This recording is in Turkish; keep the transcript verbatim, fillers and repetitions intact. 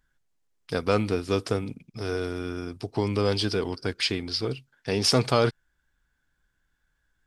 Ya ben de zaten eee, bu konuda bence de ortak bir şeyimiz var. Yani insan tarih